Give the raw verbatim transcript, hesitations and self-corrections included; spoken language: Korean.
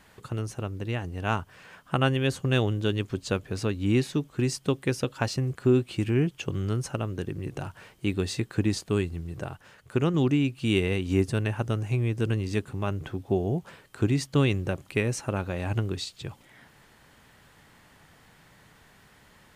하는 사람들이 아니라 하나님의 손에 온전히 붙잡혀서 예수 그리스도께서 가신 그 길을 좇는 사람들입니다. 이것이 그리스도인입니다. 그런 우리이기에 예전에 하던 행위들은 이제 그만두고 그리스도인답게 살아가야 하는 것이죠.